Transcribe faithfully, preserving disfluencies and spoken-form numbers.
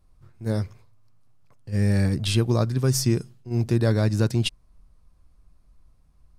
né, é, desregulado, ele vai ser um T D A H desatentivo.